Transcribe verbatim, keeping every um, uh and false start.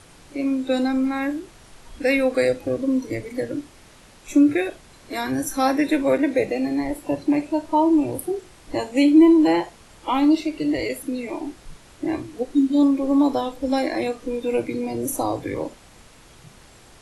dönemlerde yoga yapıyordum diyebilirim. Çünkü yani sadece böyle bedenini esnetmekle kalmıyorsun. Ya zihnin de aynı şekilde esniyor. Yani bulunduğun duruma daha kolay ayak uydurabilmeni sağlıyor.